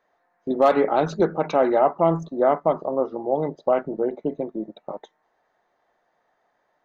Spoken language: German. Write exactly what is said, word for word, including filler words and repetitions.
Sie war die einzige Partei Japans, die Japans Engagement im Zweiten Weltkrieg entgegentrat.